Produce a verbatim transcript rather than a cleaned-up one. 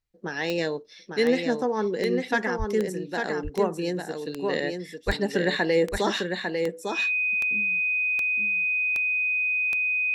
معايا و... لان احنا طبعا لان احنا الفجعه طبعا بتنزل بقى الفجعه والجوع بتنزل بينزل بقى في والجوع ال... بينزل في واحنا في ال... الرحلات واحنا في صح الرحلات صح.